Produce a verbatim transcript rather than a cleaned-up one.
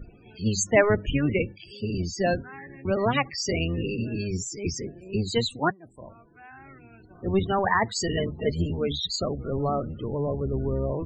he's therapeutic. He's uh, relaxing. He's, he's he's just wonderful. There was no accident that he was so beloved all over the world.